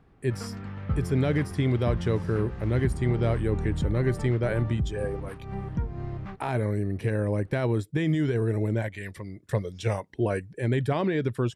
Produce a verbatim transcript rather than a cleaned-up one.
it's it's a Nuggets team without Joker, a Nuggets team without Jokic, a Nuggets team without M B J. Like, I don't even care. Like, that was, they knew they were going to win that game from from the jump. Like, and they dominated the first